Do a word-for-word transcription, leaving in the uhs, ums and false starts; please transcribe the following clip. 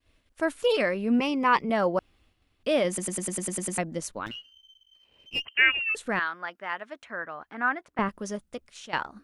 For fear you may not know what is this one. It was round like that of a turtle, and on its back was a thick shell.